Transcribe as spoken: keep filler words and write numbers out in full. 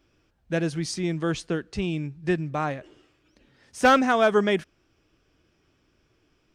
that, as we see in verse thirteen, didn't buy it. Some, however, made